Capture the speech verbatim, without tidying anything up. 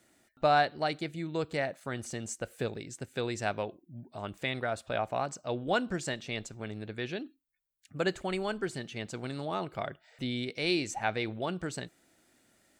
But like if you look at, for instance, the Phillies, the Phillies have a, on Fangraphs playoff odds, a one percent chance of winning the division, but a twenty-one percent chance of winning the wild card. The A's have a one percent